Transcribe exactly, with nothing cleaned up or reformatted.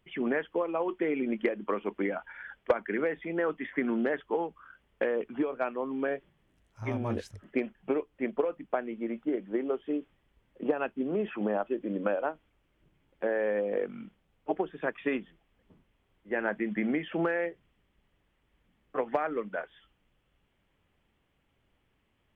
η UNESCO αλλά ούτε η ελληνική αντιπροσωπεία. Το ακριβές είναι ότι στην UNESCO ε, διοργανώνουμε Α, την, την, την πρώτη πανηγυρική εκδήλωση για να τιμήσουμε αυτή την ημέρα ε, όπως της αξίζει. Για να την τιμήσουμε προβάλλοντας